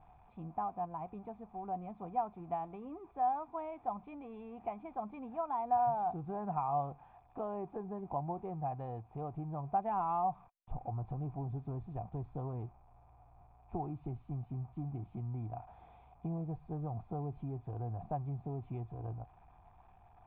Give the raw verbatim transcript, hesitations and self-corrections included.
请到的来宾就是福伦连锁药局的林泽辉总经理，感谢总经理又来了。主持人好，各位正声广播电台的所有听众，大家好。我们成立福伦社是想对社会做一些信心、尽点心力啦，因为这是这种社会企业责任的，善尽社会企业责任的。